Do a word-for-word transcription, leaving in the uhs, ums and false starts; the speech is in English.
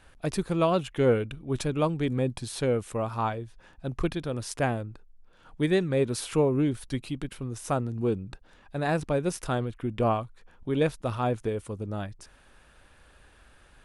I took a large gourd, which had long been meant to serve for a hive, and put it on a stand. We then made a straw roof to keep it from the sun and wind, and as by this time it grew dark, we left the hive there for the night.